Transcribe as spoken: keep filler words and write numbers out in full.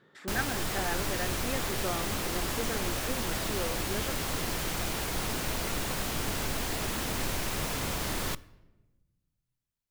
Fonamental garantir a tothom l'accés a la informació i les